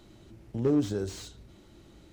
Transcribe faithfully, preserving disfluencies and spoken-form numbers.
loses